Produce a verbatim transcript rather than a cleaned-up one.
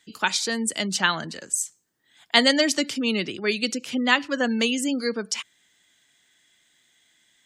questions and challenges. And then there's the community, where you get to connect with an amazing group of